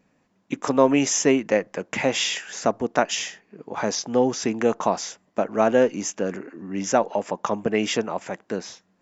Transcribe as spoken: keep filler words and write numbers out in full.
Economists say that the cash sabotage has no single cause but rather is the result of a combination of factors